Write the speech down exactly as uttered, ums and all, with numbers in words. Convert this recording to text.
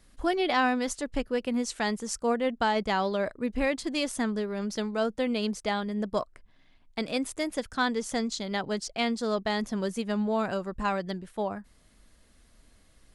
Appointed hour, Mister Pickwick and his friends, escorted by a Dowler, repaired to the assembly rooms and wrote their names down in the book, an instance of condescension at which Angelo Bantam was even more overpowered than before.